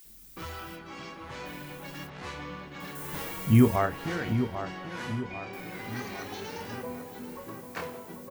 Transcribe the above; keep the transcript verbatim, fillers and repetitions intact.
You are hearing, you are, you are.